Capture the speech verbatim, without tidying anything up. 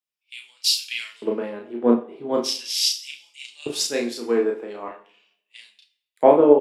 He wants to be our little man. He want he wants to. He, he loves things the way that they are. And although